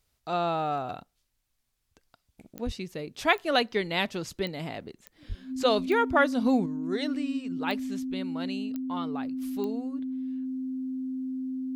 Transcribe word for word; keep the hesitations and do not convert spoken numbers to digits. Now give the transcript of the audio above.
uh, what she say? Tracking like your natural spending habits. So if you're a person who really likes to spend money on like food,